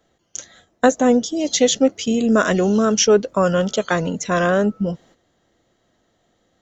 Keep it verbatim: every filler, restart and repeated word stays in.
از تنگی چشم پیل معلومم شد آنان که غنیترند محتاج